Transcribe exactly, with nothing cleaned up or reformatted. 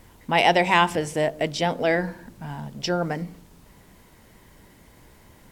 My other half is a, a gentler uh, German.